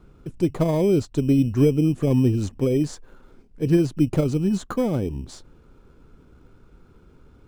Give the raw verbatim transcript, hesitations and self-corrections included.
If the car is to be driven from his place, it is because of his crimes.